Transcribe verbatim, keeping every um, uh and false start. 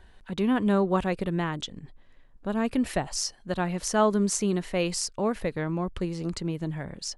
I do not know what I could imagine, but I confess that I have seldom seen a face or figure more pleasing to me than hers.